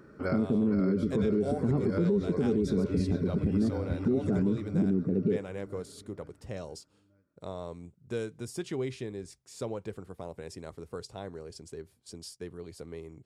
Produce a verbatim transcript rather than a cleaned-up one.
And then all the good old acquisitions companies, so on. And I believe in that Bandai Namco has scooped up with Tales. Um, the the situation is somewhat different for Final Fantasy now for the first time, really, since they've since they've released a main